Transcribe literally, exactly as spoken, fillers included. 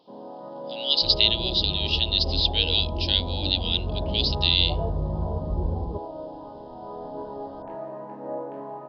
A more sustainable solution is to spread out travel demand across the day.